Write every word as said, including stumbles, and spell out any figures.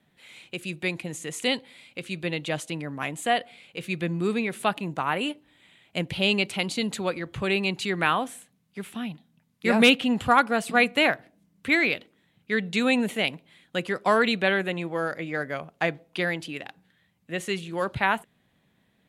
If you've been consistent, if you've been adjusting your mindset, if you've been moving your fucking body and paying attention to what you're putting into your mouth, you're fine. You're yeah. making progress right there, period. You're doing the thing. Like, you're already better than you were a year ago. I guarantee you that. This is your path.